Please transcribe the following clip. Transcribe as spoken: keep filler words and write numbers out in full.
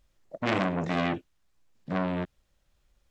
Quindi, mm,